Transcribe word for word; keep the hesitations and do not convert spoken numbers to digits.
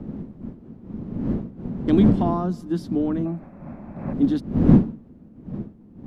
Can we pause this morning and just